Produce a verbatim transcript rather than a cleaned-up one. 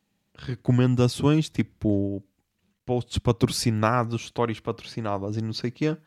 recomendações, tipo posts patrocinados, stories patrocinadas e não sei o quê.